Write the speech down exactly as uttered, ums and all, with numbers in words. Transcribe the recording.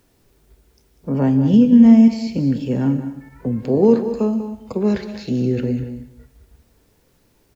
Ванильная семья. Уборка квартиры.